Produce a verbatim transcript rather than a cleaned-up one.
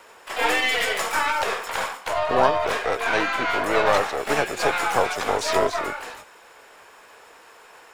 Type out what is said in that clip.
One thing that made people realize that we had to take the culture more seriously